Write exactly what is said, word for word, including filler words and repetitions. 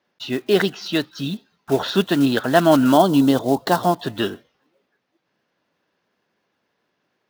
Monsieur Éric Ciotti, pour soutenir l'amendement numéro quarante-deux.